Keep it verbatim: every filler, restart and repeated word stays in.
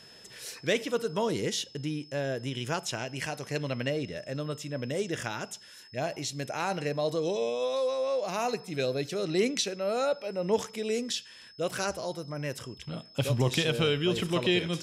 Weet je wat het mooie is? Die, uh, die Rivazza, die gaat ook helemaal naar beneden. En omdat hij naar beneden gaat, ja, is met aanremmen altijd... Oh, oh, oh, haal ik die wel, weet je wel? Links en up en dan nog een keer links. Dat gaat altijd maar net goed. Ja, even, blokkeer, uh, even wieltje blokkeren.